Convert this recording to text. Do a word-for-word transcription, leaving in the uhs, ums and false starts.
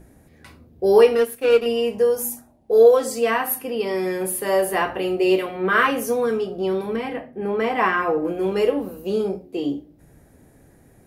Oi, meus queridos! Hoje as crianças aprenderam mais um amiguinho numer- numeral, o número vinte.